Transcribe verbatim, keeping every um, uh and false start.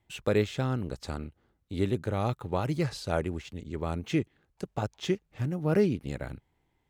سُہ پریشان گژھان ییلہِ گراکھ واریاہ ساڑِ وُچھنہِ یِوان چھِ تہٕ پتہٕ چھِ ہٮ۪نہٕ ورٲیی نیران۔